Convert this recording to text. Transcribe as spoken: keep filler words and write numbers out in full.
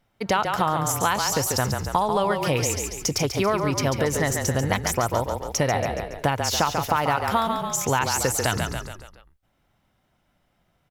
dot com slash system, all lowercase, to take your retail business to the next level today. That's shopify dot com slash system.